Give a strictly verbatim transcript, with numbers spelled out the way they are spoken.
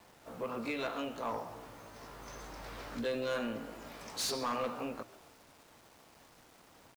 Pergilah engkau dengan semangat engkau